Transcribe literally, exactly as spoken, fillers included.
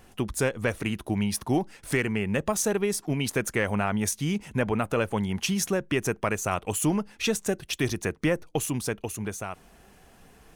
zástupce ve Frýdku Místku, firmy Nepa Service u Místeckého náměstí nebo na telefonním čísle pět set padesát osm šest set čtyřicet pět osm set osmdesát.